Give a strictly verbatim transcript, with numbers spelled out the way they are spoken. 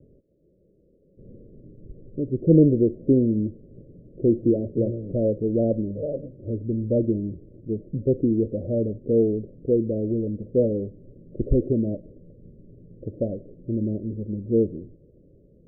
Once we come into this scene, Casey Affleck's character Rodney has been begging this bookie with a heart of gold, played by Willem Dafoe, to take him up to fight in the mountains of New Jersey.